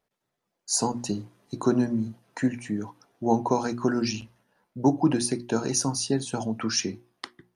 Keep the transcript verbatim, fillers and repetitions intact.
Santé, économie, culture ou encore écologie, beaucoup de secteurs essentiels seront touchés.